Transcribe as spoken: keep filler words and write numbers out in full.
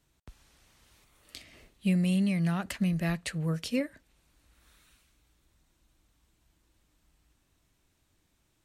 You mean you're not coming back to work here?